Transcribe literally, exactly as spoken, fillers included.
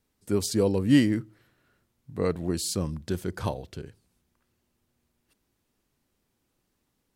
They'll see all of you, but with some difficulty.